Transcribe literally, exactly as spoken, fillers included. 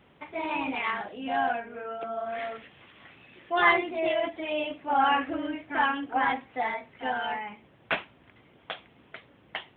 Send out your rules. One, two, three, four. Whose song was the score?